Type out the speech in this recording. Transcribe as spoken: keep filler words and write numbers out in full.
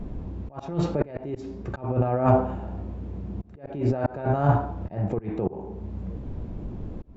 mushroom spaghetti carbonara yakizakana and burrito